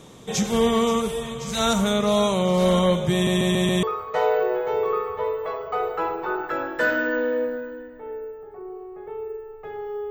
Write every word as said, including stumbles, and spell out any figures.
مجبور زهرا بی